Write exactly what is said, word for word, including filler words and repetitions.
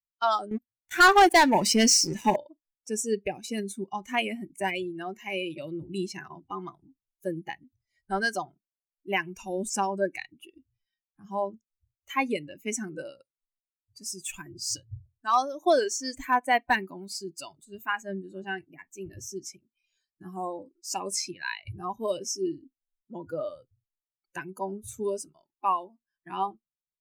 嗯，他会在某些时候就是表现出哦，他也很在意，然后他也有努力想要帮忙分担，然后那种两头烧的感觉，然后他演得非常的就是传神，然后或者是他在办公室中就是发生比如说像雅静的事情，然后烧起来，然后或者是某个党工出了什么包，然后